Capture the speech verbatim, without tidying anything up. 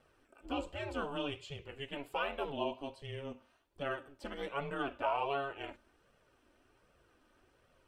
Those pins are really cheap. If you can find them local to you, they're typically under a dollar. And